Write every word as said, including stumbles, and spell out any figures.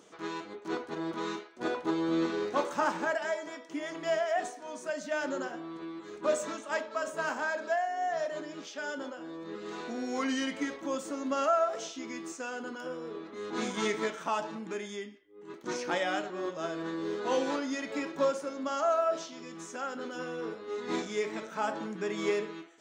O kahır eylip gelmez olsa canına, o söz aytmasa her birinin şanına. Ol erkek kosulmuş yigit sanına, iki katın bir yıl şayar bolar. Ol erkek kosulmuş yigit sanına, iki katın bir yer